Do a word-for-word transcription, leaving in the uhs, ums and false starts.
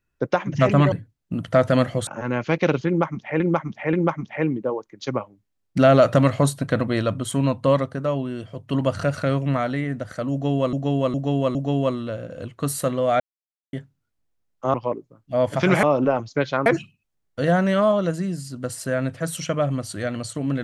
ده بتاع احمد بتاع حلمي ده. تامر بتاع تامر حسني. انا فاكر فيلم احمد حلمي، احمد حلمي احمد حلمي دوت كان شبهه. لا لا، تامر حسني كانوا بيلبسوه نضارة كده ويحطوا له بخاخة يغمى عليه، يدخلوه جوه جوه جوه جوه ال- القصة اللي هو عايز فيها. اه خالص ده. اه الفيلم حلو، فحس اه لا ما سمعتش عنه. يعني اه لذيذ، بس يعني تحسه شبه مس... يعني مسروق من